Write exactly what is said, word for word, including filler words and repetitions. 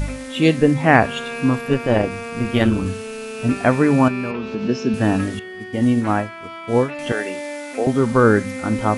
She had been hatched from a fifth egg to begin with, and everyone knows the disadvantage of beginning life with four sturdy, older birds on top